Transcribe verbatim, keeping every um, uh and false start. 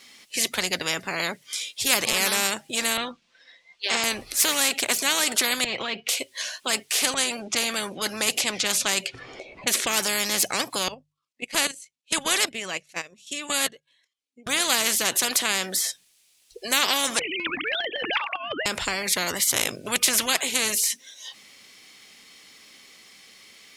he's a pretty good vampire. He had Anna, you know? Yeah. And so, like, it's not like Jeremy, like, like killing Damon would make him just like his father and his uncle, because he wouldn't be like them. He would realize that sometimes not all the vampires are the same, which is what his